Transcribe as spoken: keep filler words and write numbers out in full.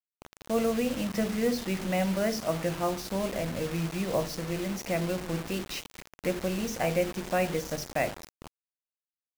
Following interviews with members of the household and a review of surveillance camera footage, the police identified the suspect.